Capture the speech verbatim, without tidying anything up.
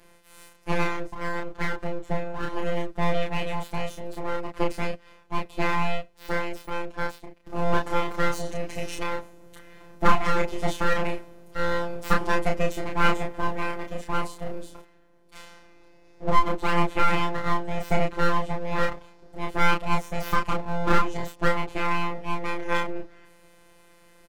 Sounds now popping through one hundred thirty radio stations around the country that carry science, fantastic, what kind of classes do you teach now? Right now I teach astronomy. Um, sometimes I teach in the graduate program, I teach grad students. We're in the planetarium of the City College of New York. In fact, it's the second largest planetarium in Manhattan.